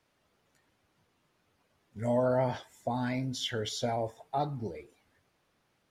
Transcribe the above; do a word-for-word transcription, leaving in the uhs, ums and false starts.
Nora finds herself ugly.